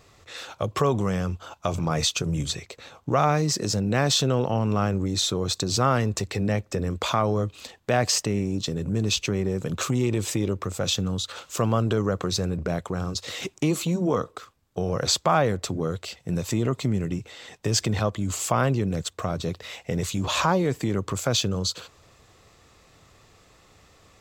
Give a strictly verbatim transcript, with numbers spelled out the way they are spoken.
a program of Maestra Music. Rise is a national online resource designed to connect and empower backstage and administrative and creative theater professionals from underrepresented backgrounds. If you work or aspire to work in the theater community, this can help you find your next project. And if you hire theater professionals,